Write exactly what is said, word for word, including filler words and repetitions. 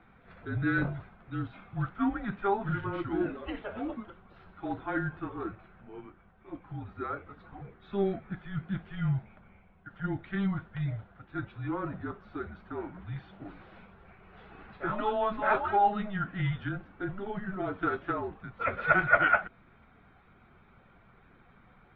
And then there's we're filming a television show called Hired to Hood. Love it. How cool is that? That's cool. So if you if you if you're okay with being potentially on it, you have to sign this tele release form. And no, I'm not calling your agent, and no, you're not that talented.